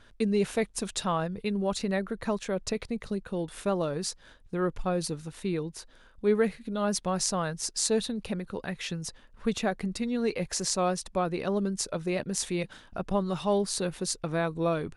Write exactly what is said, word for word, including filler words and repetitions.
in the effects of time in what in agriculture are technically called fallows, the repose of the fields, we recognise by science certain chemical actions which are continually exercised by the elements of the atmosphere upon the whole surface of our globe.